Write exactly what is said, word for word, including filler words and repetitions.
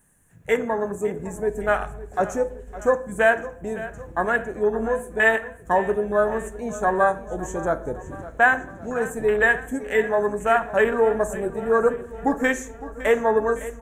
El malımızın hizmetine açıp çok güzel bir ana yolumuz ve kaldırımlarımız inşallah oluşacaktır. Ben bu vesileyle tüm el malımıza hayırlı olmasını diliyorum. Bu kış el malımız